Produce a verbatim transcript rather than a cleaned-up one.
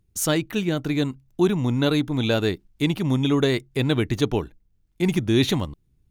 Cycle യാത്രികൻ ഒരു മുന്നറിയിപ്പുമില്ലാതെ എനിക്ക് മുന്നിലൂടെ എന്നെ വെട്ടിച്ചപ്പോൾ എനിക്ക് ദേഷ്യം വന്നു.